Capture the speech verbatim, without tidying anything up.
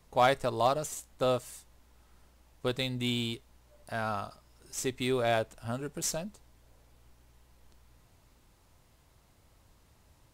quite a lot of stuff putting the uh, C P U at one hundred percent.